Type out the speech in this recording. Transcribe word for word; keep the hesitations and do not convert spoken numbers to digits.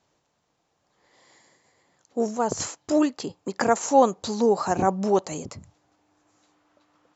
у вас в пульте микрофон плохо работает